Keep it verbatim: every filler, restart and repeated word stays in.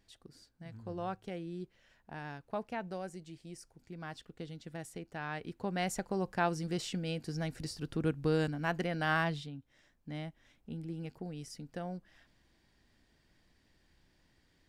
Né? Uhum. Coloque aí uh, qual que é a dose de risco climático que a gente vai aceitar e comece a colocar os investimentos na infraestrutura urbana, na drenagem, né? Em linha com isso. Então,